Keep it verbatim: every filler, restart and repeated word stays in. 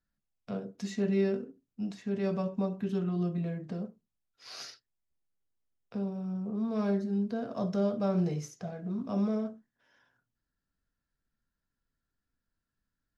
Evet, dışarıya dışarıya bakmak güzel olabilirdi. Ee, onun haricinde ada ben de isterdim ama